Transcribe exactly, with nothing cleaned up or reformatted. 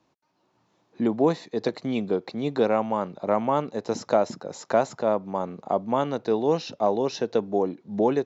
Любовь — это книга, книга — роман, роман — это сказка, сказка — обман, обман — это ложь, а ложь — это боль, боль —